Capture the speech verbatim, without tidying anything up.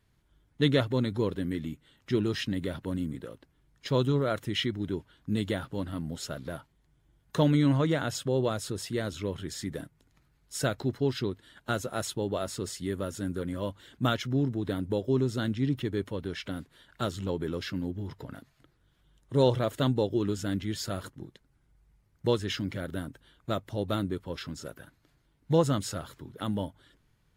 نگهبان گارد ملی جلوش نگهبانی میداد. چادر ارتشی بود و نگهبان هم مسلح. کامیون‌های اسباب و اساسیه از راه رسیدند. سکو پر شد از اسباب و اساسیه و زندانی‌ها مجبور بودند با قول و زنجیری که به پا داشتند از لابلاشون عبور کنند. راه رفتن با قول و زنجیر سخت بود. بازشون کردند و پابند به پاشون زدند. بازم سخت بود، اما